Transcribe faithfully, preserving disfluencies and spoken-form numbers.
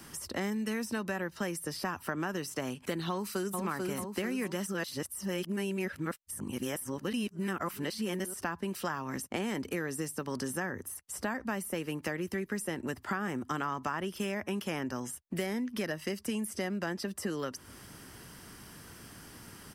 And there's no better place to shop for Mother's Day than Whole Foods Whole Market. Foods, They're your destination for stopping flowers and irresistible desserts. Start by saving thirty-three percent with Prime on all body care and candles. Then get a fifteen stem bunch of tulips